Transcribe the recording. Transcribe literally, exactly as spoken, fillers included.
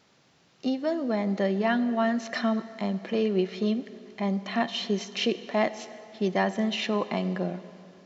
Even when the young ones come and play with him and touch his treat pads he doesn't show anger.